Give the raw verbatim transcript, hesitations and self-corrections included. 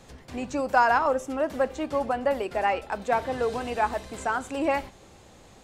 नीचे उतारा और उस मृत बच्चे को बंदर लेकर आए। अब जाकर लोगों ने राहत की सांस ली है।